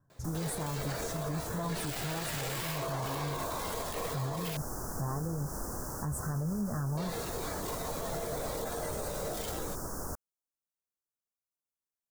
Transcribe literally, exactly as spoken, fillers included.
توی سرگشتی یک ماه زودتر از موعد مقرر. بله بله از همه این اعمال